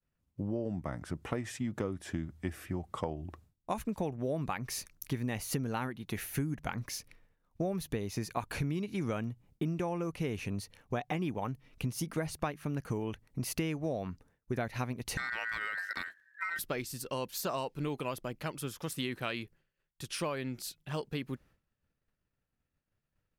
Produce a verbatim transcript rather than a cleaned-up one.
Warm banks, a place you go to if you're cold. Often called warm banks, given their similarity to food banks, warm spaces are community-run, indoor locations where anyone can seek respite from the cold and stay warm without having to turn up. Spaces are set up and organised by councils across the U K to try and help people